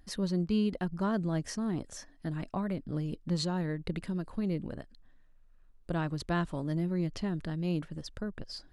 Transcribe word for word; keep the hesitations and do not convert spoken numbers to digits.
This was indeed a godlike science, and I ardently desired to become acquainted with it. But I was baffled in every attempt I made for this purpose,